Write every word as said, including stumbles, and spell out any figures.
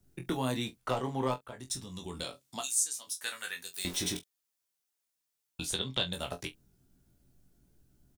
ഇട്ടുവാരി കറുമുറ കടിച്ചു നിന്നുകൊണ്ട് മത്സ്യ സംസ്കരണ രംഗത്തെ മത്സരം തന്നെ നടത്തി.